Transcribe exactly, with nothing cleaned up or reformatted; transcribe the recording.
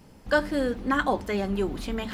ก็คือหน้าอกจะยังอยู่ใช่ไหมคะ